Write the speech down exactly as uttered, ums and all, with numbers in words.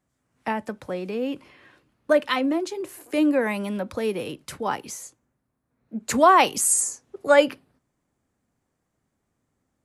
at the play date. Like, I mentioned fingering in the play date twice. Twice! Like,